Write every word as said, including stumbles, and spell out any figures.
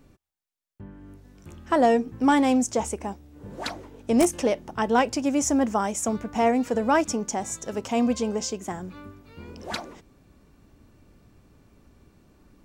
Hello, my name's Jessica. In this clip, I'd like to give you some advice on preparing for the writing test of a Cambridge English exam.